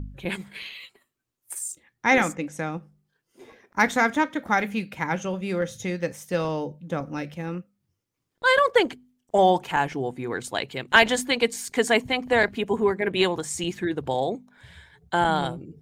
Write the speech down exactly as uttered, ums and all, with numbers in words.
Cameron. I don't think so. Actually, I've talked to quite a few casual viewers too that still don't like him. I don't think all casual viewers like him. I just think it's because I think there are people who are going to be able to see through the bull. Um, mm-hmm.